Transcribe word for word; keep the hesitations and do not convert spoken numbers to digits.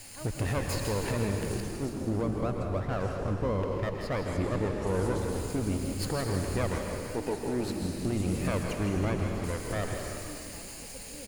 With the head still hanging, we went back to the house and brought outside the other four witnesses to the squadron together, with their bruised and bleeding heads reunited to their bodies.